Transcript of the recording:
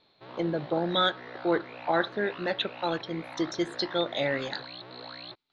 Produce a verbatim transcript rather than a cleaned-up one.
in the Beaumont-Port Arthur Metropolitan Statistical Area.